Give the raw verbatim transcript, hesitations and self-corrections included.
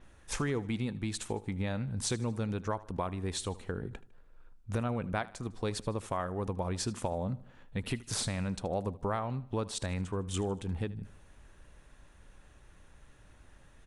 Three obedient beast folk again, and signaled them to drop the body they still carried. Then I went back to the place by the fire where the bodies had fallen, and kicked the sand until all the brown blood stains were absorbed and hidden.